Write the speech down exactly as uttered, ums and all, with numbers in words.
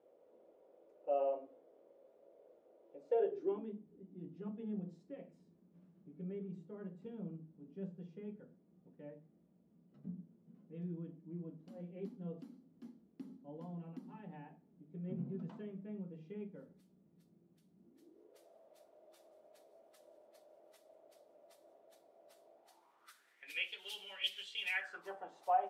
Um, instead of drumming, you're jumping in with sticks, you can maybe start a tune with just the shaker, okay? Maybe we would, we would play eighth notes alone on the hi-hat. You can maybe do the same thing with the shaker. And to make it a little more interesting, add some different spice.